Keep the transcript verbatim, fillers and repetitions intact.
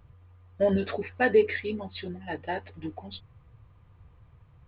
On ne trouve pas d'écrit mentionnant la date de construction.